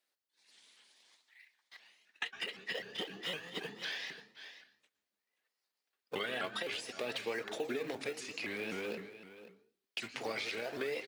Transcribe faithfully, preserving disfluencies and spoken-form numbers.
Ouais, après, je sais pas, tu vois, le problème en fait, c'est que euh, tu pourras jamais